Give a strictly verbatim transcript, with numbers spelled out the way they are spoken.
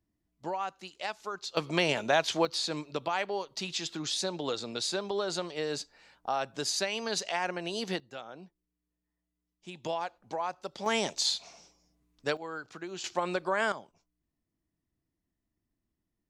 brought the efforts of man. That's what sim- the Bible teaches through symbolism. The symbolism is uh, the same as Adam and Eve had done. He bought, brought the plants that were produced from the ground.